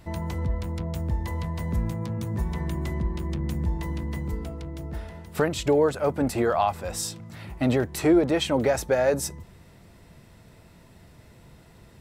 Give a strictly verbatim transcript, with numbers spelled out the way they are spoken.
French doors open to your office, and your two additional guest beds